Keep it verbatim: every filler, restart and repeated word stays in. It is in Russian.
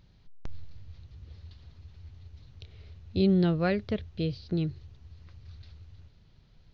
инна вальтер песни